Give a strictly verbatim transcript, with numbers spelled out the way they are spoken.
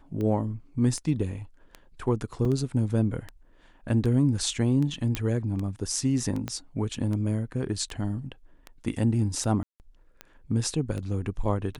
warm, misty day toward the close of November, and during the strange interregnum of the seasons which in America is termed the Indian summer, Mister Bedloe departed.